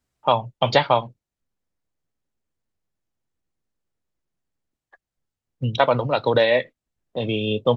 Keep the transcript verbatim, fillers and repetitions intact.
Không, ông chắc không? Ừ, đáp án đúng là câu D ấy. Tại vì tôm